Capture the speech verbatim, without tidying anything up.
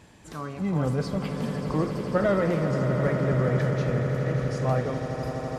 You know this one. Bernard O'Higgins is the great liberator tune. Sligo.